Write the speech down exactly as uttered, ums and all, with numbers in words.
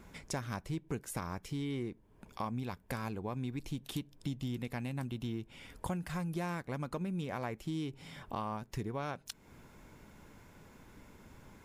จะหาที่ปรึกษาที่มีหลักการหรือว่ามีวิธีคิดดีๆในการแนะนำดีๆค่อนข้างยากแล้วมันก็ไม่มีอะไรที่ถือได้ว่า